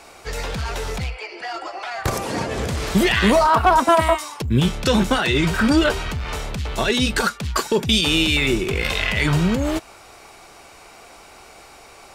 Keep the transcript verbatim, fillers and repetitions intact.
うわ三笘えぐっ。あいかっこいい。